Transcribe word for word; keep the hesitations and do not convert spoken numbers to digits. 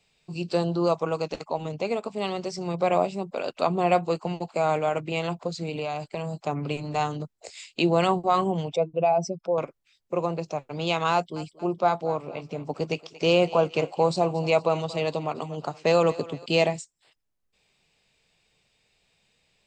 un poquito en duda por lo que te comenté. Creo que finalmente sí me voy para Washington, pero de todas maneras voy como que a evaluar bien las posibilidades que nos están brindando. Y bueno, Juanjo, muchas gracias por, por contestar mi llamada. Tu disculpa por el tiempo que te quité. Cualquier cosa, algún día podemos ir a tomarnos un café o lo que tú quieras.